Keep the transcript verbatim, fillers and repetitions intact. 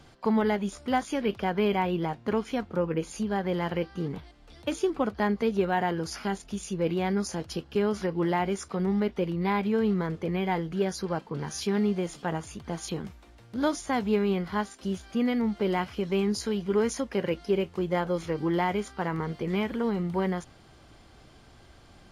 como la displasia de cadera y la atrofia progresiva de la retina. Es importante llevar a los huskies siberianos a chequeos regulares con un veterinario y mantener al día su vacunación y desparasitación. Los Siberian Huskies tienen un pelaje denso y grueso que requiere cuidados regulares para mantenerlo en buenas